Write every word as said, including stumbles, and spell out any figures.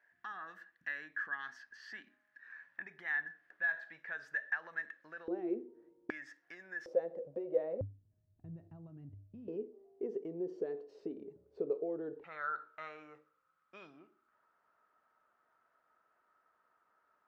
of A cross C. And again, that's because the element little a is in the set big A, and the element E is in the set C. So the ordered pair A, E